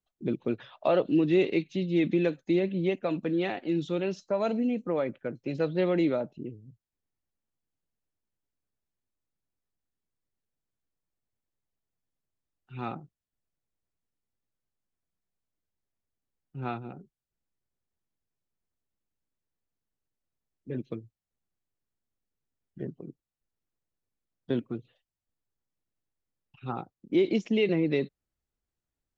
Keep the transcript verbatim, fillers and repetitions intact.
बिल्कुल। और मुझे एक चीज ये भी लगती है कि ये कंपनियां इंश्योरेंस कवर भी नहीं प्रोवाइड करती, सबसे बड़ी बात ये है। हाँ हाँ हाँ। बिल्कुल बिल्कुल बिल्कुल। हाँ, ये इसलिए नहीं देते